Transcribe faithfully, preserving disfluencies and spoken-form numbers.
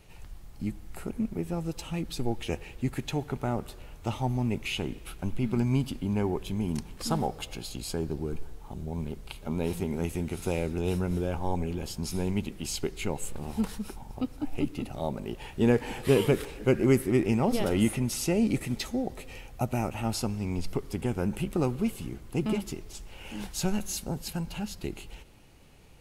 You couldn't with other types of orchestra. You could talk about the harmonic shape, and people immediately know what you mean. Some orchestras, you say the word harmonic, and they think they think of their, they remember their harmony lessons, and they immediately switch off. Oh God, I hated harmony. You know, but but with, with in Oslo, yes. you can say, you can talk about how something is put together, and people are with you. They mm. get it. Mm. So that's that's fantastic.